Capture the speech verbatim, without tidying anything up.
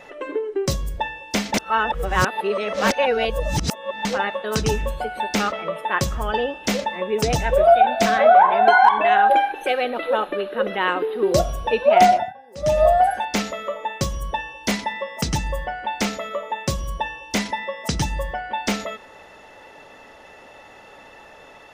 Half of our period by eight, five thirty, six o'clock and start calling. And we wake up at the same time and then we come down. seven o'clock we come down to prepare the